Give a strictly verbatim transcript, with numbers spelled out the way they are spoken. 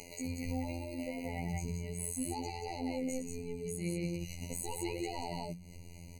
Music, music, music, music.